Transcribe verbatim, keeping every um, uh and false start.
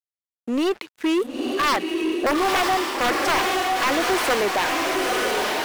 ᱱᱤᱴ fee ᱟᱨ ᱚᱱᱩᱢᱳᱫᱚᱱ ᱠᱷᱚᱨᱪᱟ ᱟᱞᱮ ᱠᱚ ᱥᱮᱞᱮᱫᱟ।